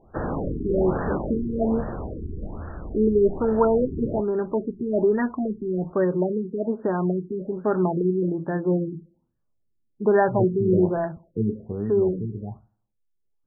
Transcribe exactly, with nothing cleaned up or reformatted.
y con huevo y también un poquito de harina como para poderla limpiar y sea más fácil formar las bolitas de, de las antiguas. Sí.